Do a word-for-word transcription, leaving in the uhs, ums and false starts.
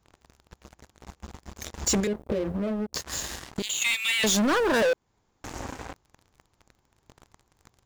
Тебе еще и моя жена нравится.